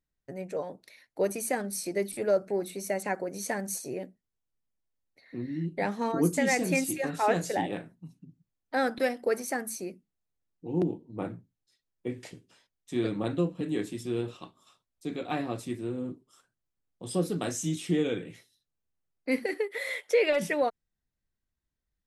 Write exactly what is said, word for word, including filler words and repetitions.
那种国际象棋的俱乐部去下下国际象棋。嗯，然后国际现在象棋啊，天气好下起来了。棋啊，嗯，对，国际象棋。哦，蛮，诶，可这个蛮多朋友其实好，这个爱好其实我算是蛮稀缺的嘞。这个是我。